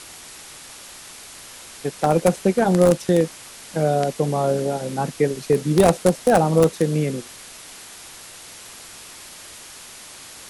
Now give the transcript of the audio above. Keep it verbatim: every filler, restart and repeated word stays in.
যে তার কাছ থেকে আমরা হচ্ছে আহ, তোমার আহ, নারকেল সে দিবে আস্তে আস্তে, আর আমরা হচ্ছে নিয়ে নিব।